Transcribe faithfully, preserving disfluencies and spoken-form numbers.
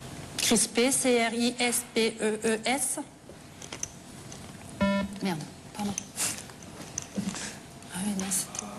Crispes, C R I S P E E S. Merde, pardon. Ah oui, non, c'était...